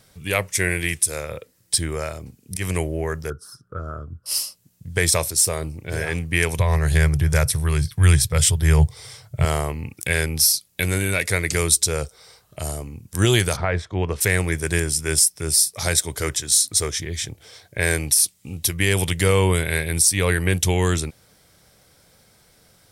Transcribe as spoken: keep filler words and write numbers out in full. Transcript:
the opportunity to to um, give an award that's um, based off his son yeah. and be able to honor him and do that's a really really special deal. Um, and and then that kind of goes to um, really the high school, the family that is this this high school coaches association, and to be able to go and, and see all your mentors and